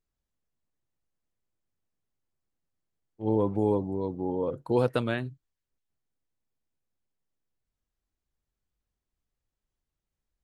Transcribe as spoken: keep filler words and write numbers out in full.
Boa, boa, boa, boa. Corra também.